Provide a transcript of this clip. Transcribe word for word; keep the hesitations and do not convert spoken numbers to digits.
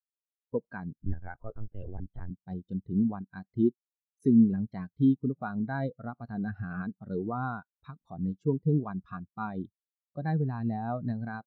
พบกันนะครับก็ตั้งแต่วันจันทร์ไปจนถึงวันอาทิตย์ซึ่งหลังจากที่คุณผู้ฟังได้รับประทานอาหารหรือว่าพักผ่อนในช่วงเที่ยงวันผ่านไปก็ได้เวลาแล้วนะครับ